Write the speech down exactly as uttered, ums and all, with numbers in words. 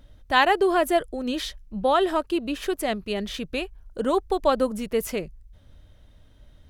তারা দুহাজার ঊনিশ বল হকি বিশ্ব চ্যাম্পিয়নশিপে রৌপ্য পদক জিতেছে।